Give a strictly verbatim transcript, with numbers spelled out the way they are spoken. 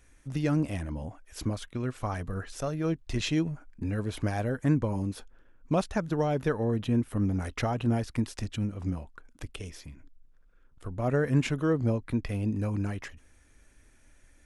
The young animal, its muscular fiber, cellular tissue, nervous matter, and bones must have derived their origin from the nitrogenized constituent of milk, the casein. For butter and sugar of milk contain no nitrogen.